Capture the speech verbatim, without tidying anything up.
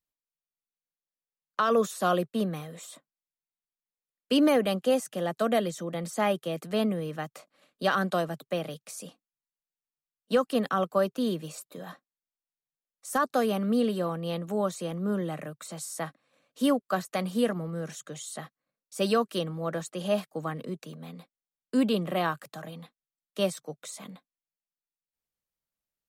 Alussa oli pimeys. Pimeyden keskellä todellisuuden säikeet venyivät ja antoivat periksi. Jokin alkoi tiivistyä. Satojen miljoonien vuosien myllerryksessä, hiukkasten hirmumyrskyssä, se jokin muodosti hehkuvan ytimen, ydinreaktorin, keskuksen.